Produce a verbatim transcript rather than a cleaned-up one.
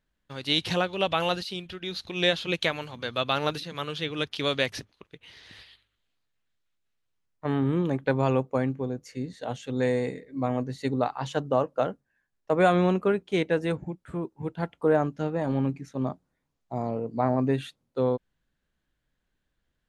হয় যে এই খেলাগুলো বাংলাদেশে ইন্ট্রোডিউস করলে আসলে কেমন হবে, বা বাংলাদেশের মানুষ এগুলো কিভাবে অ্যাকসেপ্ট করবে? হুম, একটা ভালো পয়েন্ট বলেছিস। আসলে বাংলাদেশে এগুলো আসার দরকার। তবে আমি মনে করি কি, এটা যে হুট হু- হুটহাট করে আনতে হবে এমনও কিছু না। আর বাংলাদেশ তো